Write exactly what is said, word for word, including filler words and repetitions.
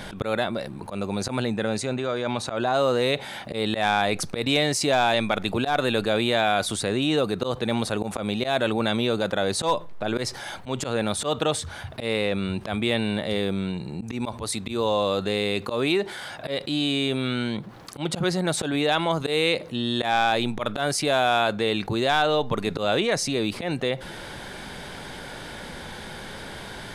El programa, cuando comenzamos la intervención, digo, habíamos hablado de eh, la experiencia en particular, de lo que había sucedido, que todos tenemos algún familiar, algún amigo que atravesó, tal vez muchos de nosotros eh, también eh, dimos positivo de COVID eh, y mm, muchas veces nos olvidamos de la importancia del cuidado porque todavía sigue vigente.